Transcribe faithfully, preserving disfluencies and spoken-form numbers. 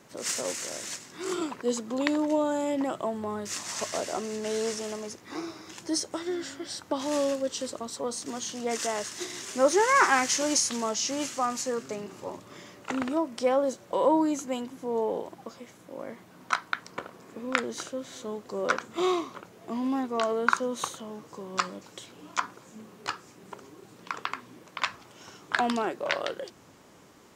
So, so good. This blue one, oh my god, amazing, amazing. This other first ball, which is also a smushy, I guess. Those are not actually smushies, but I'm so thankful. And your girl is always thankful. Okay, four. Ooh, this feels so good. Oh my god, this feels so good. Oh my god.